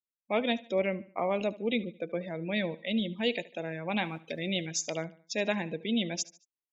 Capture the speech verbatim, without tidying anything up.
Magnetorm avaldab uuringute põhjal mõju enim haigetele ja vanematele inimestele, see tähendab inimest,